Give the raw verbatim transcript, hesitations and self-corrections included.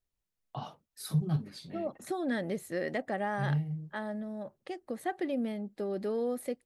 あ、そうなんですね。そう、そうなんです。だかへら、え。あの、結構サプリメントをどうせ